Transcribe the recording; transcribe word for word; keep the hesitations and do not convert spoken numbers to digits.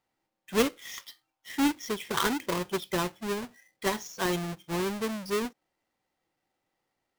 Drizzt fühlt sich verantwortlich dafür, dass seine Freundin so